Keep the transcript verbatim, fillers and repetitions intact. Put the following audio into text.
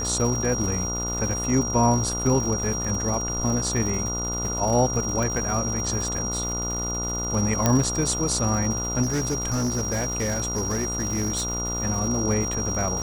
is so deadly that a few bombs filled with it and dropped upon a city would all but wipe it out of existence. When the armistice was signed, hundreds of tons of that gas were ready for use and on the way to the battlefield.